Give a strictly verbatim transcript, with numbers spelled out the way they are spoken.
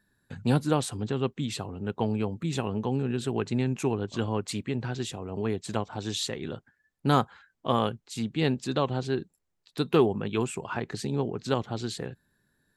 你要知道什么叫做避小人的功用。避小人功用就是我今天做了之后，即便他是小人，我也知道他是谁了。那呃，即便知道他是这对我们有所害，可是因为我知道他是谁了，